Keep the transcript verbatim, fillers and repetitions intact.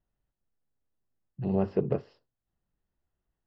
ممثل بس.